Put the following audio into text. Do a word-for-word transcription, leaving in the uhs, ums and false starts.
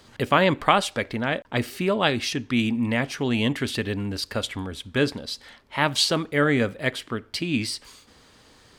If I am prospecting, I, I feel I should be naturally interested in this customer's business, have some area of expertise